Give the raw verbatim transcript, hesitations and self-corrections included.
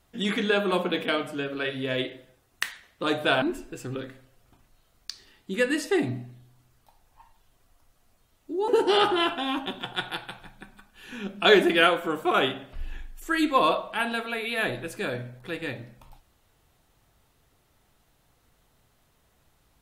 You can level up an account to level eighty-eight like that. Let's have a look. You get this thing. What? I'm going to take it out for a fight. Free bot and level eighty-eight. Let's go. Play game.